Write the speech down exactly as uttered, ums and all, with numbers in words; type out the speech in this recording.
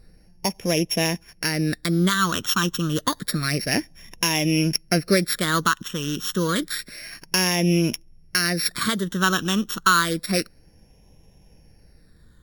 operator, um, and now excitingly optimizer um, of grid-scale battery storage. Um, as head of development, I take